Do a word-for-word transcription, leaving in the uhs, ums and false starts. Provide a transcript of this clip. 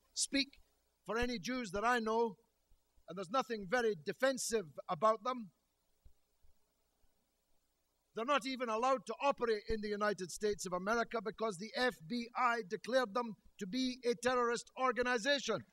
speak for any Jews that I know, and there's nothing very defensive about them. They're not even allowed to operate in the United States of America because the F B I declared them to be a terrorist organization.